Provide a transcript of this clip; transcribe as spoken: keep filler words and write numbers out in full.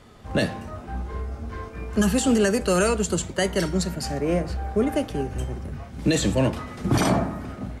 Ναι. Να αφήσουν δηλαδή το ωραίο τους στο σπιτάκι και να μπουν σε φασαρίες. Πολύ κακή ιδέα, παιδιά. Ναι, συμφωνώ.